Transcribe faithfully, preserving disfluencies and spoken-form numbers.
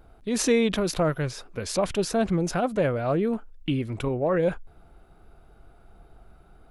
You see, Toast Talkers, the softer sentiments have their value, even to a warrior.